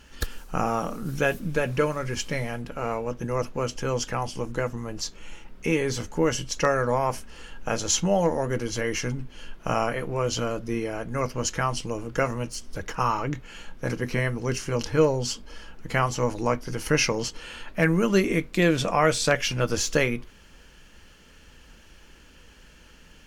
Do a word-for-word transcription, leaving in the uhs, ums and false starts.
uh, that that don't understand uh, what the Northwest Hills Council of Governments is. Of course, it started off as a smaller organization. Uh, it was uh, the uh, Northwest Council of Governments, the C O G, then it became the Litchfield Hills Council of Elected Officials, and really it gives our section of the state